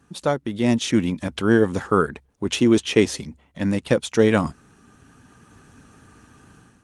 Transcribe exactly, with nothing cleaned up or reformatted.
Stock began shooting at the rear of the herd, which he was chasing, and they kept straight on.